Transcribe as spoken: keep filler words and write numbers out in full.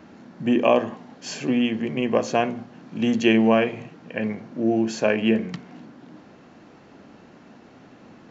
B R Sreenivasan, Lee J Y and Wu Tsai Yen.